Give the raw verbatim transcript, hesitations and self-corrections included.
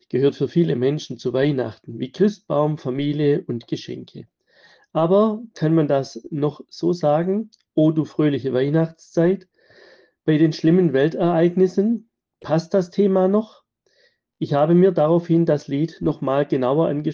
gehört für viele Menschen zu Weihnachten, wie Christbaum, Familie und Geschenke. Aber kann man das noch so sagen? O du fröhliche Weihnachtszeit. Bei den schlimmen Weltereignissen passt das Thema noch? Ich habe mir daraufhin das Lied nochmal genauer angeschaut